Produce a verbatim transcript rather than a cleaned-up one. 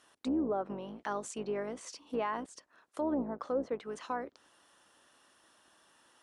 "Do you love me, Elsie dearest?" he asked, folding her closer to his heart.